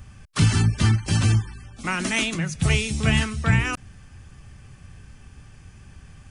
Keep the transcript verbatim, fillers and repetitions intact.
My name is Cleveland Brown.